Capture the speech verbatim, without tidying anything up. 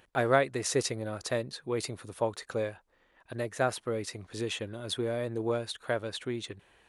I write this sitting in our tent, waiting for the fog to clear, an exasperating position as we are in the worst crevassed region.